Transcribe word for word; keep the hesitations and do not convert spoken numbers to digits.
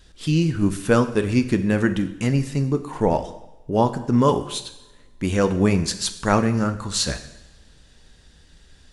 He who felt that he could never do anything but crawl, walk at the most, beheld wings sprouting on Cosette.